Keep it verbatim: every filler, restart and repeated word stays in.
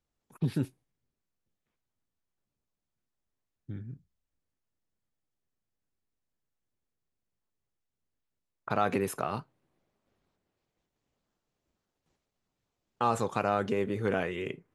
うん。唐揚げですか？ああー、そう、唐揚げ、エビフライ。